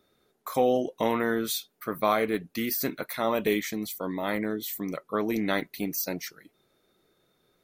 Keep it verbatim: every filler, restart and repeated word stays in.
Coal owners provided decent accommodations for miners from the early nineteenth century.